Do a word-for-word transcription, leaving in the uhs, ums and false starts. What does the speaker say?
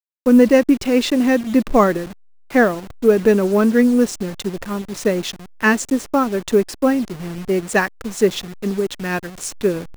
When the deputation had departed, Harold, who had been a wondering listener to the conversation, asked his father to explain to him the exact position in which matters stood.